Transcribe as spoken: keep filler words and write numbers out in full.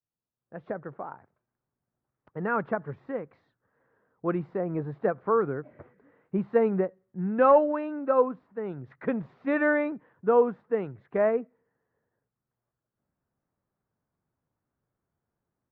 That's chapter five. And now in chapter six, what he's saying is a step further. He's saying that knowing those things, considering those things, okay?